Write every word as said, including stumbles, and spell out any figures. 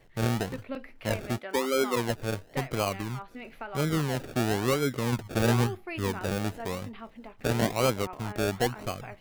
The plug came and done it. Something fell off. Wondering if we were really going to burn him to a deadly fire. Then my other option to a big tub.